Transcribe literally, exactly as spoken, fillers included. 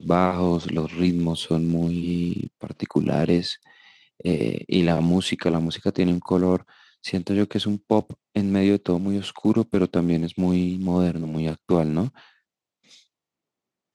bajos, los ritmos son muy particulares, eh, y la música, la música tiene un color, siento yo que es un pop en medio de todo muy oscuro, pero también es muy moderno, muy actual, ¿no?